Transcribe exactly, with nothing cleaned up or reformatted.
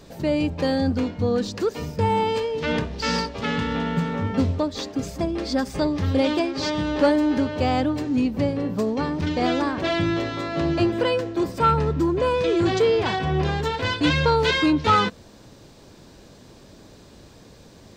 Feitando o posto seis, do posto seis já sou freguês. Quando quero lhe ver vou até lá. Enfrento o sol do meio-dia e pouco importa.